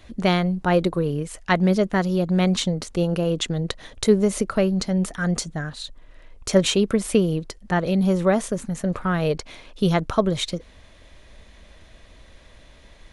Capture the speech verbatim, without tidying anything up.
then, by degrees, admitted that he had mentioned the engagement to this acquaintance and to that, till she perceived that in his restlessness and pride he had published it.